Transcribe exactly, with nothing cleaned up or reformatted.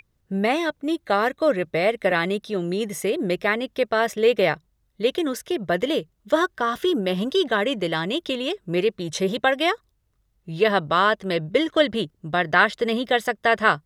मैं अपनी कार को रिपेयर कराने की उम्मीद से मैकेनिक के पास ले गया, लेकिन उसके बदले वह काफी महंगी गाड़ी दिलाने के लिए मेरे पीछे ही पड़ गया। यह बात मैं बिल्कुल भी बर्दाश्त नहीं कर सकता था।